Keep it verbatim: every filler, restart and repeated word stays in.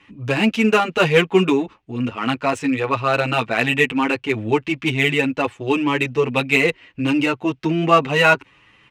ಬ್ಯಾಂಕಿಂದ ಅಂತ ಹೇಳ್ಕೊಂಡು ಒಂದ್ ಹಣಕಾಸಿನ್ ವ್ಯವಹಾರನ ವ್ಯಾಲಿಡೇಟ್ ಮಾಡಕ್ಕೆ ಒ.ಟಿ.ಪಿ. ಹೇಳಿ ಅಂತ ಫೋನ್ ಮಾಡಿದ್ದೋರ್ ಬಗ್ಗೆ ನಂಗ್ಯಾಕೋ ತುಂಬಾ ಭಯ ಆಗ್